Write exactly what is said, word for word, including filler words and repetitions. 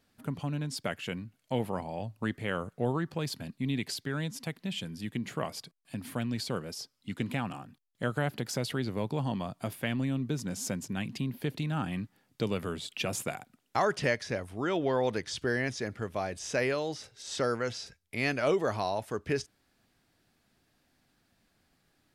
component inspection, overhaul, repair, or replacement, you need experienced technicians you can trust and friendly service you can count on. Aircraft Accessories of Oklahoma, a family-owned business since nineteen fifty-nine, delivers just that. Our techs have real-world experience and provide sales, service, and overhaul for piston